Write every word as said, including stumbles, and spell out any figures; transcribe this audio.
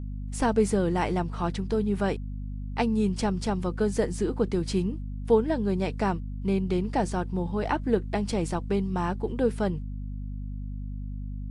Sao bây giờ lại làm khó chúng tôi như vậy? Anh nhìn chằm chằm vào cơn giận dữ của Tiểu Chính, vốn là người nhạy cảm nên đến cả giọt mồ hôi áp lực đang chảy dọc bên má cũng đôi phần.